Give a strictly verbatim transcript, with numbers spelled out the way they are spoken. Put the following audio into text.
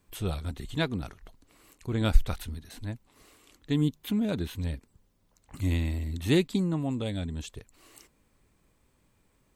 ツアーができなくなると。これがふたつめですね。でみっつめはですね、えー、税金の問題がありまして、